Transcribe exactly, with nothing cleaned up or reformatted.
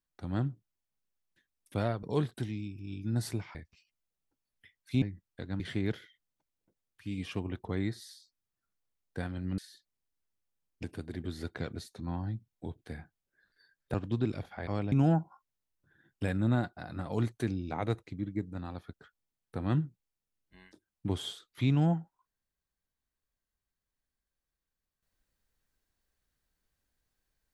تمام. فقلت للناس اللي حوالي، في يا جماعة خير، في شغل كويس تعمل منه لتدريب الذكاء الاصطناعي وبتاع تردد الافعال ولا نوع. لان انا انا قلت العدد كبير جدا على فكرة. تمام. مم. بص، في نوع